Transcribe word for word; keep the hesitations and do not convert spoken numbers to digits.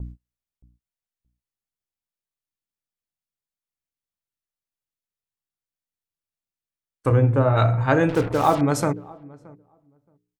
طب انت، هل انت بتلعب مثلا